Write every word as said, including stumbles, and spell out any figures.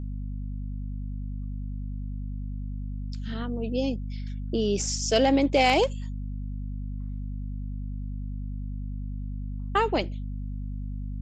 Ah, muy bien. ¿Y solamente a él? Ah, bueno.